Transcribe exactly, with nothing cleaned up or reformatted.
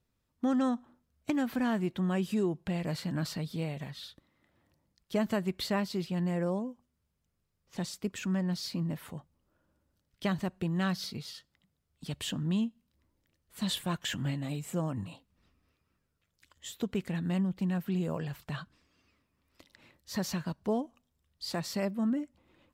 Μόνο ένα βράδυ του Μαγιού πέρασε ένας αγέρας. Κι αν θα διψάσεις για νερό, θα στύψουμε ένα σύννεφο. Κι αν θα πεινάσεις για ψωμί, θα σφάξουμε ένα ειδόνι. Στου πικραμένου την αυλή όλα αυτά. Σας αγαπώ, σας σέβομαι